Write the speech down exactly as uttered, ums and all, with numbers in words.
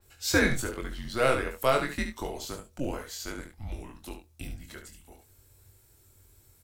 senza precisare a fare che cosa può essere molto indicativo.